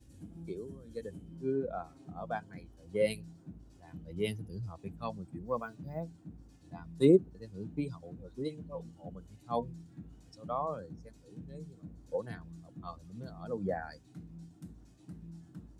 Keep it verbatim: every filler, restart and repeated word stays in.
Kiểu, gia đình cứ, ờ, ở ban này thời gian, làm thời gian xem thử hợp hay không rồi chuyển qua ban khác, làm tiếp để xem thử khí hậu thời tiết nó có ủng hộ mình hay không. Sau đó rồi xem thử nếu như mà chỗ nào mà hợp hợp thì mình mới ở lâu dài.